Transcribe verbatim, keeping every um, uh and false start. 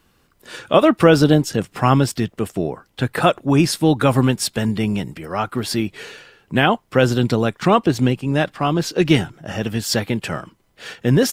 Other presidents have promised it before, to cut wasteful government spending and bureaucracy. Now, President-elect Trump is making that promise again ahead of his second term. And this